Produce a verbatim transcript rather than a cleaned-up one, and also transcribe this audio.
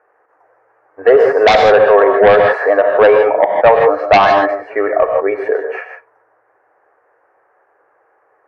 This laboratory works in the frame of Felsenstein Institute of Research.